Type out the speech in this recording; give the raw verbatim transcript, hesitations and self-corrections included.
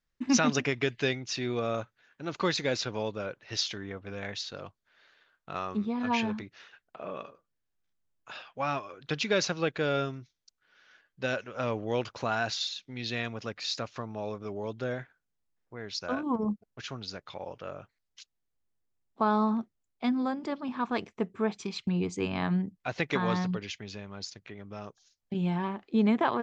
Sounds like a good thing to uh and of course you guys have all that history over there, so um I'm sure that'd Yeah. be uh wow. Don't you guys have like um that uh world-class museum with like stuff from all over the world there? Where's that? Oh, Which one is that called? Uh well, in London we have like the British Museum, I think it was the and British Museum I was thinking about. yeah, you know that